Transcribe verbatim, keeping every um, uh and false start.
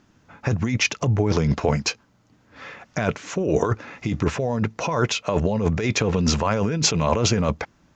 had reached a boiling point. At four, he performed part of one of Beethoven's violin sonatas in a